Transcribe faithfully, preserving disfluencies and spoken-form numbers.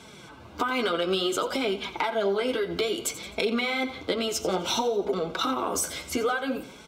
Final, that means, okay, at a later date. Amen. That means on hold, on pause. See, a lot of